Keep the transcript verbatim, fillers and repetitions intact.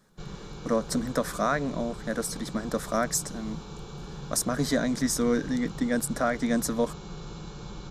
Oder zum Hinterfragen auch, ja, dass du dich mal hinterfragst, ähm, was mache ich hier eigentlich so den, den ganzen Tag, die ganze Woche?